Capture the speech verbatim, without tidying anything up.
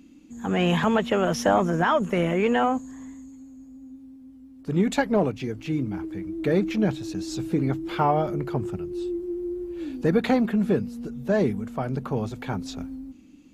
I mean, how much of ourselves is out there, you know? The new technology of gene mapping gave geneticists a feeling of power and confidence. They became convinced that they would find the cause of cancer.